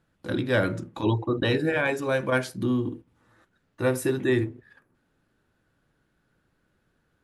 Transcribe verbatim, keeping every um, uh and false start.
tá ligado? Colocou dez reais lá embaixo do travesseiro dele.